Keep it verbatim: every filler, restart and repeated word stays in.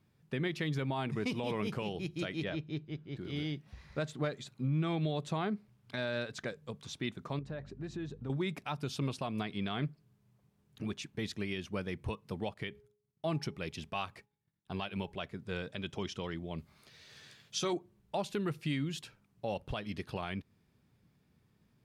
They may change their mind, but it's Lawler and Cole. It's like, yeah, do it. Let's waste no more time. Uh, let's get up to speed for context. This is the week after SummerSlam ninety-nine, which basically is where they put the rocket on Triple H's back and light him up like at the end of Toy Story one. So Austin refused, or politely declined,